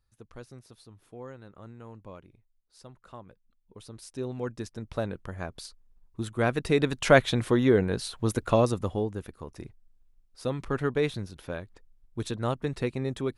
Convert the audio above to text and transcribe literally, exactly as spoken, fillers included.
is the presence of some foreign and unknown body, some comet, or some still more distant planet perhaps, whose gravitative attraction for Uranus was the cause of the whole difficulty. Some perturbations, in fact, which had not been taken into account